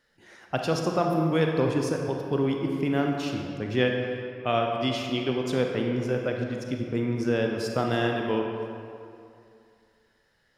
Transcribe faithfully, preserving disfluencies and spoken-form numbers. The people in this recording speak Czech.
A často tam funguje to, že se podporují i finančně, takže a když někdo potřebuje peníze, tak vždycky ty peníze dostane, nebo